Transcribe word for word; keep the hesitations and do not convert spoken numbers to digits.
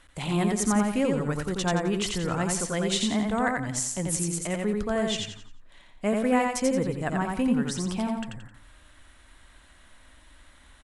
The hand is my feeler with which I reach through isolation and darkness and seize every pleasure, every activity that my fingers encounter.